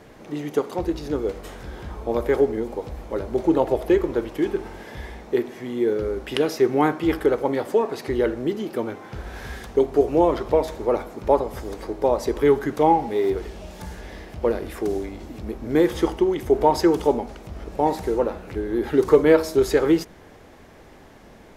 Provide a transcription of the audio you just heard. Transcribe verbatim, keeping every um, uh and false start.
dix-huit heures trente et dix-neuf heures. On va faire au mieux, quoi. Voilà, beaucoup d'emportés comme d'habitude. Et puis, euh, puis là, c'est moins pire que la première fois parce qu'il y a le midi quand même. Donc pour moi, je pense que voilà, faut pas, faut, faut pas, c'est préoccupant, mais voilà, il faut, mais, mais surtout, il faut penser autrement. Je pense que voilà, le, le commerce, le service.